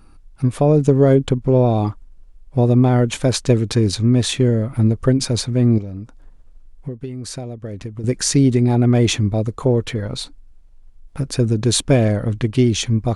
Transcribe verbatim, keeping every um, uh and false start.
and followed the road to Blois, while the marriage festivities of Monsieur and the Princess of England were being celebrated with exceeding animation by the courtiers, but to the despair of De Guiche and Buckingham.